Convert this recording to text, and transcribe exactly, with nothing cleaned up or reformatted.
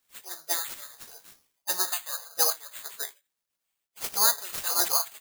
one dash after. And remember, no one looks for free. Historically, sellers often